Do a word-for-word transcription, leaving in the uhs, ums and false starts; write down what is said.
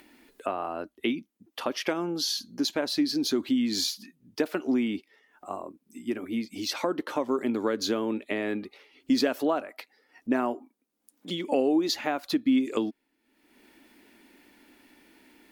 uh, eight touchdowns this past season. So he's definitely, uh, you know, he, he's hard to cover in the red zone, and he's athletic. Now, you always have to be a